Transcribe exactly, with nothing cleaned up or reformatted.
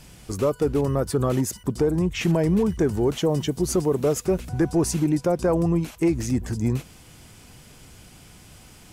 dată de un naționalism puternic și mai multe voci au început să vorbească de posibilitatea unui exit din